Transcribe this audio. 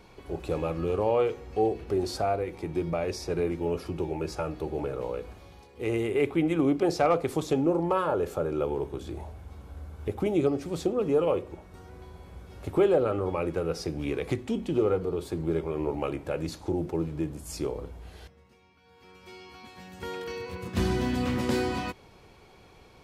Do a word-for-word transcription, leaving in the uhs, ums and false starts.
o chiamarlo eroe o pensare che debba essere riconosciuto come santo, come eroe. E, e quindi lui pensava che fosse normale fare il lavoro così e quindi che non ci fosse nulla di eroico, che quella è la normalità da seguire, che tutti dovrebbero seguire quella normalità di scrupolo, di dedizione.